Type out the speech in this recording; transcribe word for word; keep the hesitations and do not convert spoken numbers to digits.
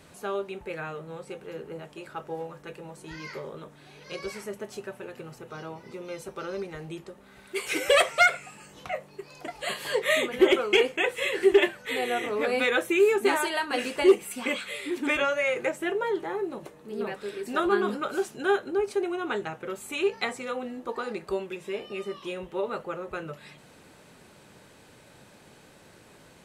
estado bien pegados, ¿no? Siempre desde aquí Japón hasta que Hermosillo y todo, ¿no? Entonces esta chica fue la que nos separó. Yo me separó de mi Nandito. Me lo robé. Me lo robé. Pero sí, o sea, yo soy la maldita lisiada. Pero de, de hacer maldad, no. No. No, no, no, no, no, no, no he hecho ninguna maldad, pero sí ha sido un poco de mi cómplice en ese tiempo. Me acuerdo cuando